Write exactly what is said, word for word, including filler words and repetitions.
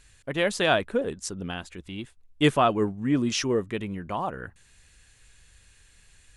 "I dare say I could," said the Master Thief, "if I were really sure of getting your daughter."